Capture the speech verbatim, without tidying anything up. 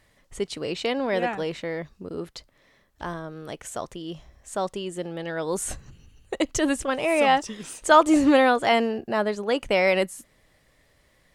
situation where yeah. the glacier moved um, like salty, salties and minerals to this one area. Salties. Salties and minerals. And now there's a lake there, and it's